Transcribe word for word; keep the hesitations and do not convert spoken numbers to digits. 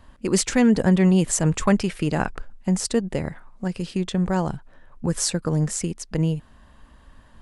It was trimmed underneath some twenty feet up and stood there like a huge umbrella with circling seats beneath.